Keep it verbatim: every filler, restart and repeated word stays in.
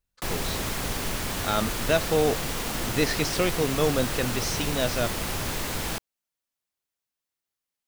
of course. Um, therefore, this historical moment can be seen as a